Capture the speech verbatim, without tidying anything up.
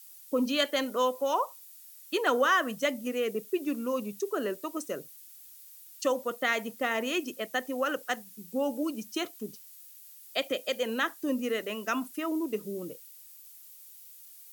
ko njiyaten ɗo ko ina waawi jaggireede pijirlooji cukalel tokosel cowpotaaji kaareeji e tatiwal ɓaddi googuuji ceertuɗi ete eɗen nattondire ɗe ngam fewnude huunde